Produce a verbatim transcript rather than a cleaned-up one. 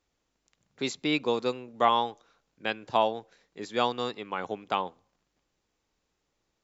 Crispy Golden Brown Mantou is well known in my hometown